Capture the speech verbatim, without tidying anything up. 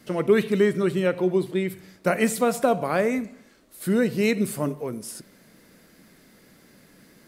Schon mal durchgelesen durch den Jakobusbrief. Da ist was dabei für jeden von uns.